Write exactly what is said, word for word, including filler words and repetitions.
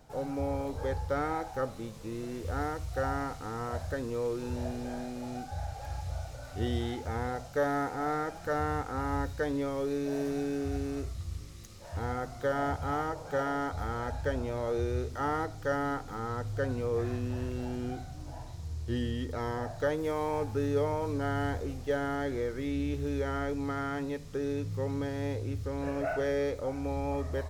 Omo beta kabigi aka akanyoi I aka aka akanyoi Aka aka akanyoi aka akanyoi I akanyo diona ija geri hua ma nyetu kome iso kwe omo beta